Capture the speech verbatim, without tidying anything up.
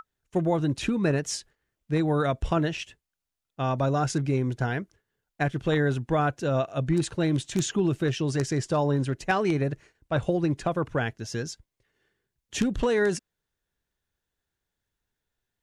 for more than two minutes. They were uh, punished uh, by loss of game time. After players brought uh, abuse claims to school officials, they say Stallings retaliated by holding tougher practices. Two players